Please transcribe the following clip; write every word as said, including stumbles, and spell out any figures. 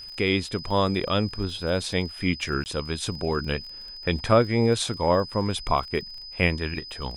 gazed upon the unpossessing features of his subordinate, and tugging a cigar from his pocket, handed it to him.